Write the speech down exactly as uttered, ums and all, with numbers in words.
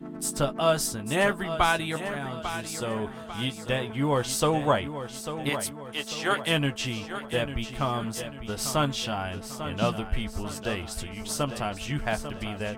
to us and everybody around you. So you, that you are so right. It's it's your energy that becomes the sunshine in other people's days. So you sometimes you have to be that